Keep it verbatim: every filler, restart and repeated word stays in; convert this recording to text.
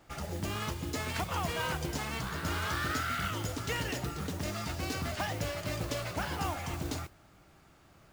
Come on now. Get it. Hey, right on.